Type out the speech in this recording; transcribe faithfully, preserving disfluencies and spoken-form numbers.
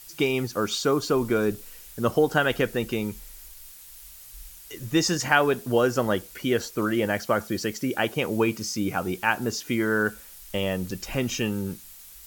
games are so, so good. And the whole time I kept thinking, this is how it was on like P S three and Xbox three sixty. I can't wait to see how the atmosphere and the tension